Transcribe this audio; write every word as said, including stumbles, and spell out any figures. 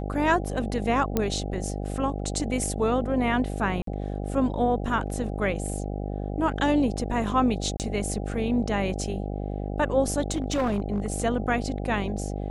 Crowds of devout worshippers flocked to this world-renowned fane from all parts of Greece, not only to pay homage to their supreme deity, but also to join in the celebrated games